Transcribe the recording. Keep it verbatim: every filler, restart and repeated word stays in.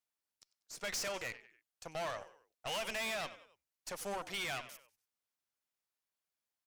Specs Tailgate, tomorrow, eleven A M to four P M